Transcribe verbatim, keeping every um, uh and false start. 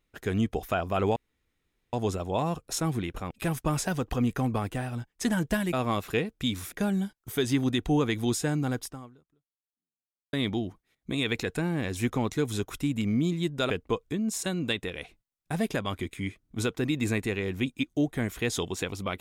reconnu pour faire valoir vos avoirs sans vous les prendre. Quand vous pensez à votre premier compte bancaire, tu sais, dans le temps, les gars en frais, puis vous collent, vous faisiez vos dépôts avec vos scènes dans la petite enveloppe. Bien beau. Mais avec le temps, ce vieux compte-là vous a coûté des milliers de dollars. Faites pas une scène d'intérêt. Avec la Banque Q, vous obtenez des intérêts élevés et aucun frais sur vos services bancaires.